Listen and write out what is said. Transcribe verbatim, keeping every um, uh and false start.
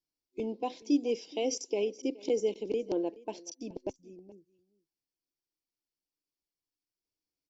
Une partie des fresques a été préservée dans la partie basse des nids.